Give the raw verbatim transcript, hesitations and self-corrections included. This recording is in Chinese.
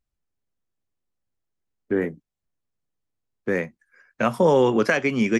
对对。然后我再给你一个